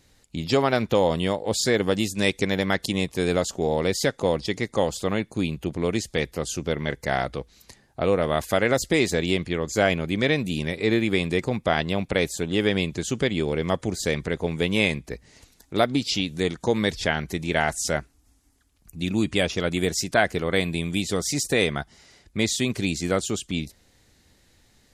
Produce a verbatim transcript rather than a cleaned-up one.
Il giovane Antonio osserva gli snack nelle macchinette della scuola e si accorge che costano il quintuplo rispetto al supermercato. Allora va a fare la spesa, riempie lo zaino di merendine e le rivende ai compagni a un prezzo lievemente superiore ma pur sempre conveniente. L'A B C del commerciante di razza. Di lui piace la diversità che lo rende inviso al sistema, messo in crisi dal suo spirito